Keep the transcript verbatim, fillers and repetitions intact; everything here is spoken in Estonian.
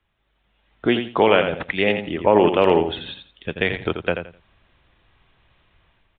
Kõik oleneb kliendi valutaluvusest ja tehtud tööst.